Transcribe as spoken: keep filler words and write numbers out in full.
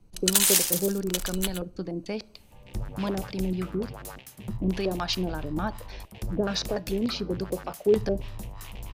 Înainte de pe holurile căminelor studențești, mână prime iubiri, întâia mașină la remat, gașca din și de după facultă,